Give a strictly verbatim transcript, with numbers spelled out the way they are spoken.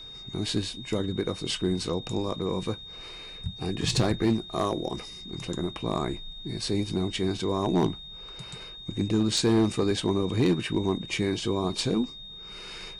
Now this is dragged a bit off the screen, so I'll pull that over and just type in R one and click on apply. You see it's now changed to R one. We can do the same for this one over here, which we want to change to R two.